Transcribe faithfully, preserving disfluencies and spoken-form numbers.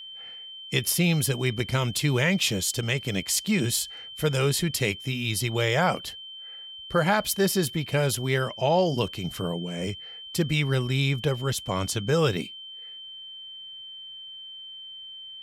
It seems that we've become too anxious to make an excuse for those who take the easy way out. Perhaps this is because we are all looking for a way to be relieved of responsibility.